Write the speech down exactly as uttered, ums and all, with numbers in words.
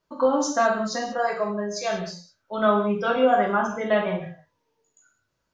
Consta de un centro de convenciones, un auditorio además de la arena.